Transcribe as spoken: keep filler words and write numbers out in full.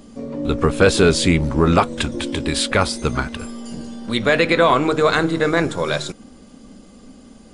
The professor seemed reluctant to discuss the matter. We'd better get on with your anti-dementor lesson.